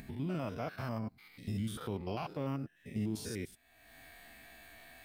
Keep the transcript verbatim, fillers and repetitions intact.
No, that um, use code LOCKEDON and you'll save.